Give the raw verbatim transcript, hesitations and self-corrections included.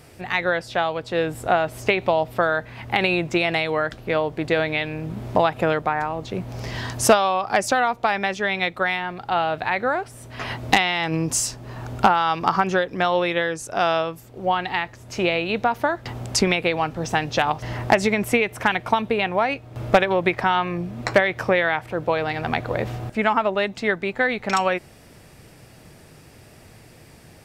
An agarose gel, which is a staple for any D N A work you'll be doing in molecular biology. So I start off by measuring a gram of agarose and um, one hundred milliliters of one X T A E buffer to make a one percent gel. As you can see, it's kind of clumpy and white, but it will become very clear after boiling in the microwave. If you don't have a lid to your beaker, you can always